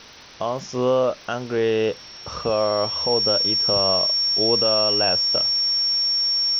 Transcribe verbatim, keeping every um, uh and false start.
Once angry, her hold it would last.